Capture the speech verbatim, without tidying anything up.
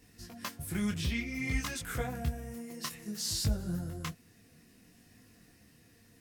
through Jesus Christ, his Son.